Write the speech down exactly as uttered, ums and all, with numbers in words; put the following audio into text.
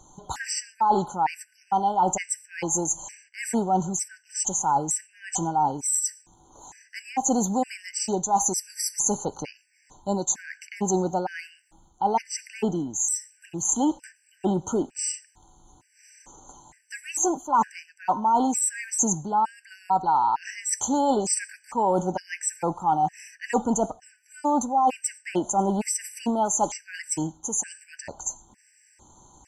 rally cry and identifies everyone who's ostracized and marginalized. Yet it is women that she addresses specifically in the track, ending with the line, "Electric ladies, will you sleep or will you preach?" The recent flapping about Miley Cyrus's blah blah blah has clearly struck a chord with Alexa O'Connor and opened up a worldwide debate on the use of female sexuality to self-protect.